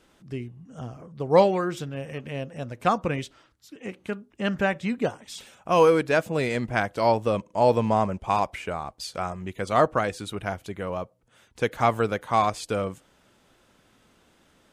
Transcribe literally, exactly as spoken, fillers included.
the uh, the rollers and, and and the companies, it could impact you guys. Oh, it would definitely impact all the all the mom and pop shops um, because our prices would have to go up to cover the cost of